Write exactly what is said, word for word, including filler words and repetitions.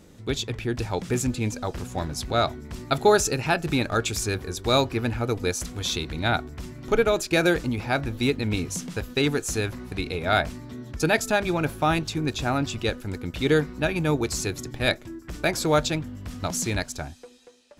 which appeared to help Byzantines outperform as well. Of course, it had to be an archer civ as well, given how the list was shaping up. Put it all together and you have the Vietnamese, the favorite civ for the A I. So next time you want to fine-tune the challenge you get from the computer, now you know which civs to pick. Thanks for watching, and I'll see you next time.